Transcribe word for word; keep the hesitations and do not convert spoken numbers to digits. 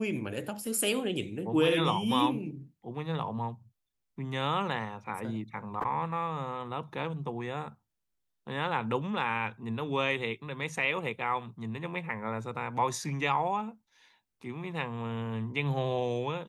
Ui, mà để tóc xéo xéo để nhìn nó Ủa có quê nhớ lộn không? điên. Ủa có nhớ lộn không? Tôi nhớ là tại Sao? vì thằng đó nó ờ, lớp kế bên tôi á. Tôi nhớ là đúng là nhìn nó quê thiệt, nó mấy xéo thiệt không? Nhìn nó giống mấy thằng gọi là sao ta, boy xương gió á. Kiểu mấy thằng ờ, giang hồ á.